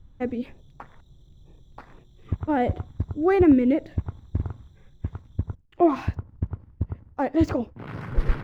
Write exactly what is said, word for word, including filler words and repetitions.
Abby. But wait a minute. Oh, all right, let's go.